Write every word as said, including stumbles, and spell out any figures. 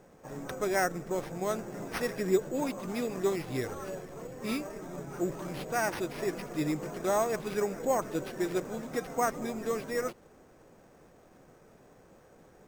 a pagar no próximo ano cerca de oito mil milhões de euros. E o que está a ser discutido em Portugal é fazer um corte da despesa pública de quatro mil milhões de euros.